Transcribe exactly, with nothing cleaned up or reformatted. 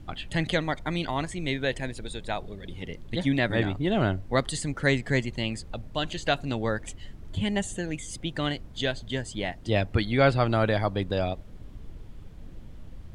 Watch. ten K mark. I mean, honestly, maybe by the time this episode's out, we'll already hit it. Like, yeah, you never maybe. know. You never know. We're up to some crazy, crazy things. A bunch of stuff in the works. Can't necessarily speak on it just, just yet. Yeah, but you guys have no idea how big they are.